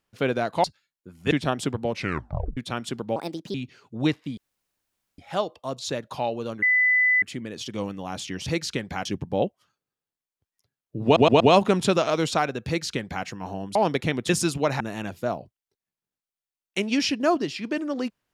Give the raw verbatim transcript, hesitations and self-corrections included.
of that cause, the two-time Super Bowl champ, two-time Super Bowl M V P, with the help of said call with under two minutes to go in the last year's Pigskin Patch Super Bowl. Well, well, welcome to the other side of the pigskin, Patrick Mahomes. And became a, this is what happened in the N F L. And you should know this. You've been in the league